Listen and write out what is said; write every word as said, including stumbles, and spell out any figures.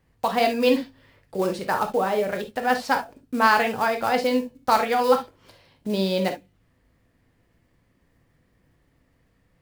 pahemmin, kun sitä apua ei ole riittävässä määrin aikaisin tarjolla, niin